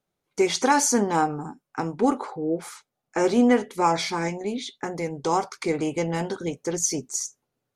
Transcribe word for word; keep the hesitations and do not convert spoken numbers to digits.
Der Straßenname "Am Burghof" erinnert wahrscheinlich an den dort gelegenen Rittersitz.